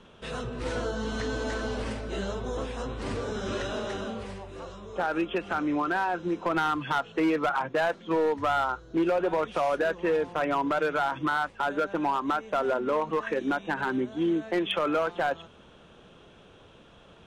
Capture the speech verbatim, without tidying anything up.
تبریک صمیمانه عرض میکنم هفته وحدت رو و میلاد با سعادت پیامبر رحمت حضرت محمد صلی الله رو خدمت همگی. انشالله که